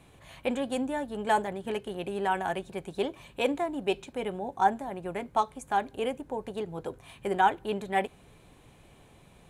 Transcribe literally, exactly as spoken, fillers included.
இன்று இந்தியா இங்கிலாந்து அணிகளுக்கு இடையிலான அரையிறுதியில் எந்த அணி வெற்றி பெறுமோ அந்த அணியுடன் பாகிஸ்தான் இறுதிப் போட்டியில் மோதும். இதனால் இன்று நடி